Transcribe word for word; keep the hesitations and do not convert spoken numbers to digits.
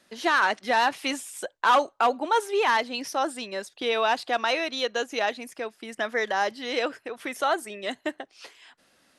Já, já fiz al algumas viagens sozinhas, porque eu acho que a maioria das viagens que eu fiz, na verdade, eu eu fui sozinha.